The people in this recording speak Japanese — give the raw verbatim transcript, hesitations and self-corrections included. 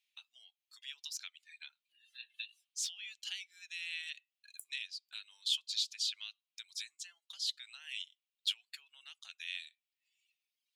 あもう首落とすかみたいな、うんうんうん、そういう待遇で、ね、あの処置してしまっても全然おかしくない状況の中で